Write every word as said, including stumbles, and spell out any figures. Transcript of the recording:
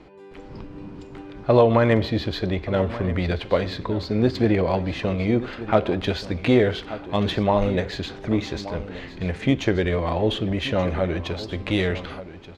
Hello, my name is Yusuf Sadiq and I'm from B Dutch Bicycles. In this video I'll be showing you how to adjust the gears on the Shimano Nexus three system. In a future video I'll also be showing how to adjust the gears